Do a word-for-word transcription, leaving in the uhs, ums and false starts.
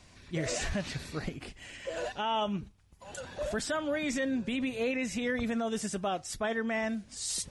You're such a freak. Um, for some reason, B B eight is here, even though this is about Spider-Man.